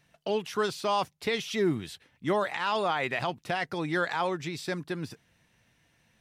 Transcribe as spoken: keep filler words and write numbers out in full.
Ultra Soft Tissues, your ally to help tackle your allergy symptoms